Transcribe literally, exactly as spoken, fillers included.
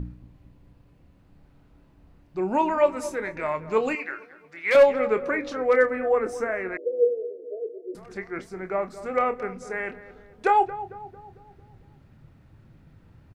The ruler of the synagogue, the leader, the elder, the preacher, whatever you want to say, the particular synagogue stood up and said, "Don't!